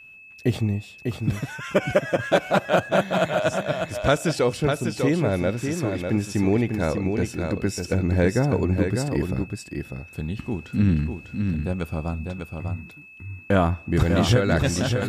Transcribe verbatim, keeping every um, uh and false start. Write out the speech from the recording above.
Ich nicht, ich nicht. das, das passt sich auch schon passt zum Thema, ne? Das Thema, ist so, ich bin jetzt die Monika, und das, du bist ähm, Helga und du bist Eva. Und du bist Eva. Finde ich gut, finde ich gut. Mm. Dann werden wir verwandt, werden wir verwandt. Ja. Wir werden ja. die Sherlocks.